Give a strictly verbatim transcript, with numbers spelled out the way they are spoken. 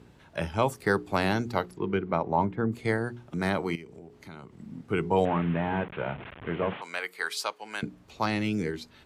A healthcare plan, talked a little bit about long-term care. On that, we will kind of put a bow on that. Uh, there's also Medicare supplement planning. There's